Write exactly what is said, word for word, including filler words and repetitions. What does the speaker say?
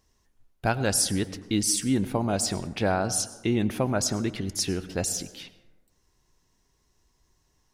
Par la suite, il suit une formation jazz et une formation d'écriture classique.